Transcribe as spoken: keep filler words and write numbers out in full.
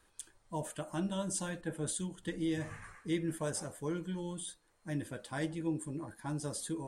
Auf der anderen Seite versuchte er, ebenfalls erfolglos, eine Verteidigung von Arkansas zu organisieren.